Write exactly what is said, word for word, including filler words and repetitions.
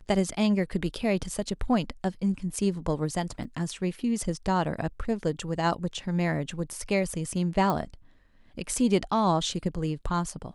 that his anger could be carried to such a point of inconceivable resentment as to refuse his daughter a privilege without which her marriage would scarcely seem valid, exceeded all she could believe possible.